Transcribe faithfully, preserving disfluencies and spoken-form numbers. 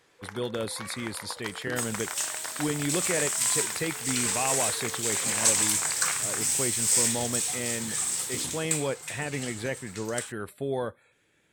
as Bill does since he is the state chairman. But when you look at it, t- take the V A W A situation out of the uh, equation for a moment and explain what having an executive director for